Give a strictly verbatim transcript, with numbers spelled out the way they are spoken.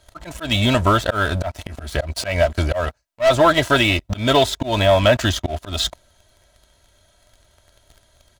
working for the university, or not the university, I'm saying that because the article. When I was working for the, the middle school and the elementary school, for the school,